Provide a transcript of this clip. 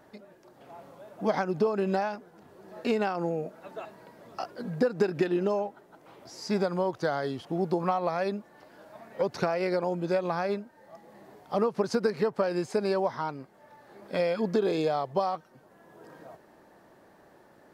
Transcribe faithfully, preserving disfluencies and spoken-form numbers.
waxaanu doonaynaa inaanu dardar gelino sidan moogtahay iskugu duubnaan lahayn codka ayagana u mideen lahayn anoo fursadan kaga faa'iideysanaya waxaan u dirayaa baaq